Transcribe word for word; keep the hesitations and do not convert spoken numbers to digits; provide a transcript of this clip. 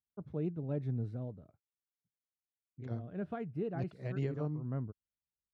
never played The Legend of Zelda. You okay. know, and if I did, like I certainly any of don't them? remember.